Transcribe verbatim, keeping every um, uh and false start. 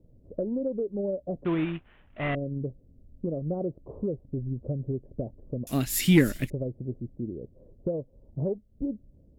a little bit more echoey and, you know, not as crisp as you've come to expect from us here at Device Edition Studios. So I hope it